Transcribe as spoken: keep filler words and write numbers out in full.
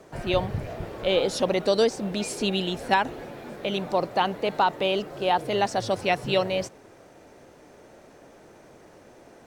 Eh, sobre todo es visibilizar el importante papel que hacen las asociaciones.